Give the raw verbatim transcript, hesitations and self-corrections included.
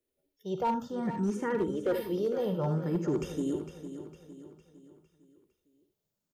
以当天弥撒礼仪的福音内容为主题。